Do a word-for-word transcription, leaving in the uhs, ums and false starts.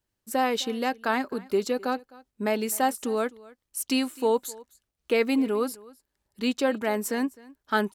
जाय आशिल्ल्या कांय उद्देजकांक Melissa Stuart, Steve Forbes, Kevin rose, Richard Branson हांच